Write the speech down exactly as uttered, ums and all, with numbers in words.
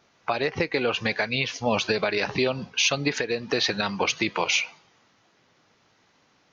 Parece que los mecanismos de variación son diferentes en ambos tipos.